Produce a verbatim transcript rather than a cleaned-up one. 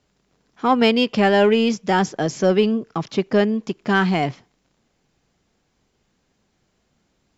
how many calories does a serving of Chicken Tikka have